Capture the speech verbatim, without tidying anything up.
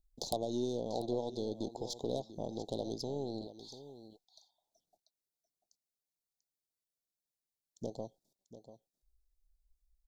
travailler en dehors de, des cours scolaires, euh, donc à la maison ou... D'accord, d'accord.